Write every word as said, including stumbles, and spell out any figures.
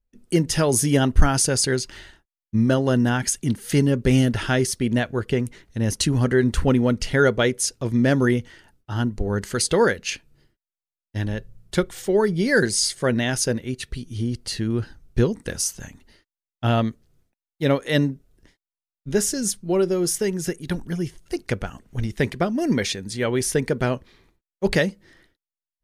Intel Xeon processors, Mellanox InfiniBand high-speed networking, and has two hundred twenty-one terabytes of memory on board for storage. And it took four years for NASA and H P E to build this thing. Um, you know, and this is one of those things that you don't really think about when you think about moon missions. You always think about, okay,